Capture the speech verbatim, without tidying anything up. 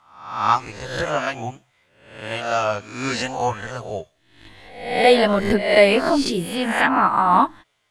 À, rất là manh mún. Đây là người dân ồn rất là khổ. Đây là một thực tế không chỉ riêng xã Mỏ Ó,